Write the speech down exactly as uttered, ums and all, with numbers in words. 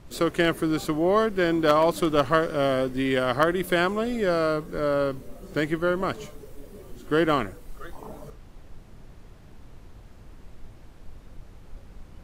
SOCAN for this award, and uh, also the uh, the uh, Hardy family. Uh, uh, thank you very much. It's a great honor.